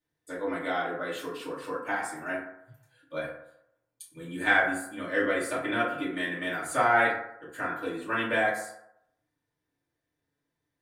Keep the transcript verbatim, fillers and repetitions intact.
It's like, oh my God, everybody's short, short, short passing, right? But when you have these, you know, everybody's sucking up, you get man to man outside, they're trying to play these running backs.